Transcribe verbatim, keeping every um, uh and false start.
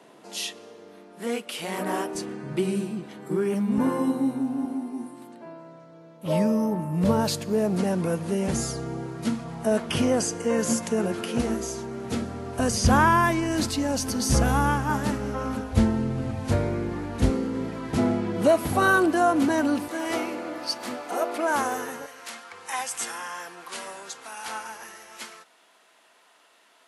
They cannot be removed. You must remember this: a kiss is still a kiss, a sigh is just a sigh. The fundamental things apply as time goes by.